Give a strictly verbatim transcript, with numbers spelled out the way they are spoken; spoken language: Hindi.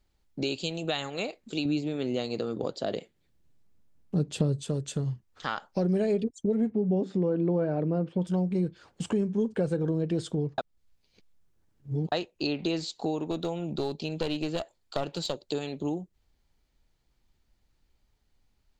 देख ही नहीं पाए होंगे, फ्रीबीज भी मिल जाएंगे तुम्हें बहुत सारे। अच्छा अच्छा अच्छा। हाँ। और मेरा एटी स्कोर भी बहुत स्लो लो है यार, मैं सोच रहा हूँ कि उसको इम्प्रूव कैसे करूँ एटी स्कोर। वो भाई एटी स्कोर को तुम दो तीन तरीके से कर तो सकते हो इम्प्रूव।